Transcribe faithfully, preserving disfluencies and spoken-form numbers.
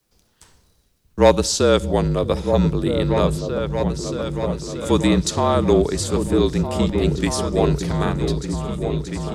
Rather serve one another humbly in love, for the entire law is fulfilled in keeping this one commandment.